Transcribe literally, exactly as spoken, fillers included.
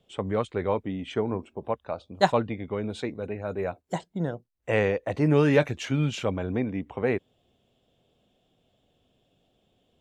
som vi også lægger op i show notes på podcasten. Ja. Folk de kan gå ind og se, hvad det her det er. Ja, lige netop. Uh, er det noget, jeg kan tyde som almindelig privat?